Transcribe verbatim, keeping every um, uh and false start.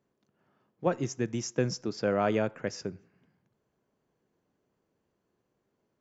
what is the distance to Seraya Crescent